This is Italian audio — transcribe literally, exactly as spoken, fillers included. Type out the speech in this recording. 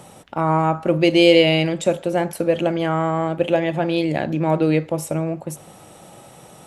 a provvedere in un certo senso per la mia, per la mia famiglia, di modo che possano comunque